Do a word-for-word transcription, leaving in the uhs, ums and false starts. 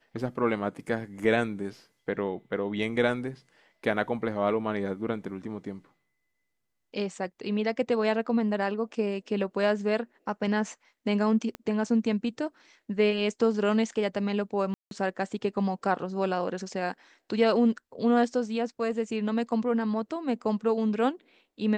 esas problemáticas grandes, pero, pero bien grandes, que han acomplejado a la humanidad durante el último tiempo. Exacto. Y mira que te voy a recomendar algo que, que lo puedas ver apenas tenga un ti- tengas un tiempito de estos drones que ya también lo podemos usar casi que como carros voladores. O sea, tú ya un, uno de estos días puedes decir, no me compro una moto, me compro un dron y me